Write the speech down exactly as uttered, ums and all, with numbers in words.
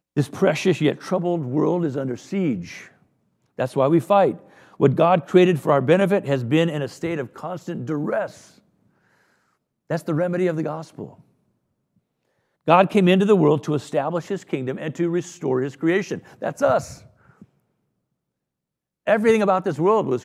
This precious yet troubled world is under siege. That's why we fight. What God created for our benefit has been in a state of constant duress. That's the remedy of the gospel. God came into the world to establish His kingdom and to restore His creation. That's us. Everything about this world was